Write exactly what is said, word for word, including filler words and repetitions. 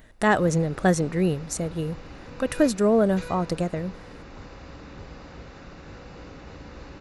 "That was an unpleasant dream," said he, "but 'twas droll enough altogether."